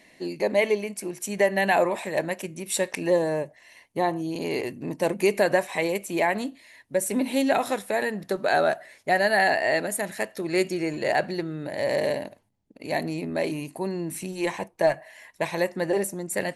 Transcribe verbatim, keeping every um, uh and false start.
الجمال اللي انت قلتيه ده، ان انا اروح الاماكن دي بشكل آه، يعني مترجطه ده في حياتي يعني. بس من حين لاخر فعلا بتبقى يعني انا آه، مثلا خدت ولادي لل- قبل م- آه، يعني ما يكون في حتى رحلات مدارس من سنة